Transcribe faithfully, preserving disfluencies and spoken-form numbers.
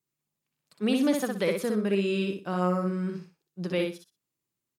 my sme sa v decembri um, dve,